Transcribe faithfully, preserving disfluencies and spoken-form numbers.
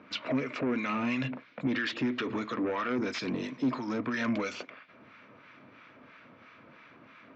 It's zero point four nine meters cubed of liquid water that's in equilibrium with